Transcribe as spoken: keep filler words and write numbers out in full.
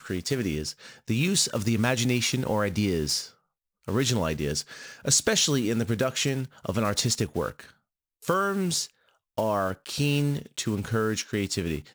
creativity is the use of the imagination or ideas, original ideas, especially in the production of an artistic work. Firms are keen to encourage creativity.